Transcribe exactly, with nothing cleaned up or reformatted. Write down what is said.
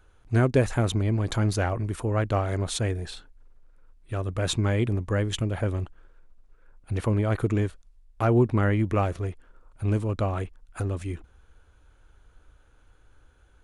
Now death has me and my time's out, and before I die I must say this. You are the best maid and the bravest under heaven, and if only I could live, I would marry you blithely, and live or die, I love you.